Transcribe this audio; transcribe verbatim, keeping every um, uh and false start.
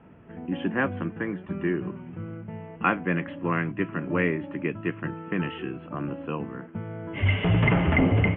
You should have some things to do. I've been exploring different ways to get different finishes on the silver.